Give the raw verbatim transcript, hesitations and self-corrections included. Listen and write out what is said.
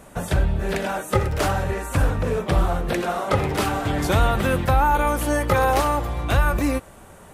चांद तारों से कहो अभी